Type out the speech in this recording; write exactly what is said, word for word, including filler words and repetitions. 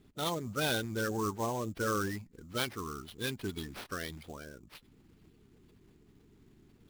Now and then there were voluntary adventurers into these strange lands.